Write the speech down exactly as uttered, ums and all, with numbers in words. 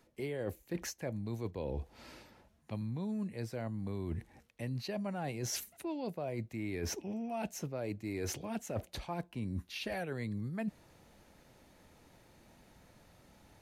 air, fixed and movable. The moon is our mood. And Gemini is full of ideas, lots of ideas, lots of talking, chattering, men-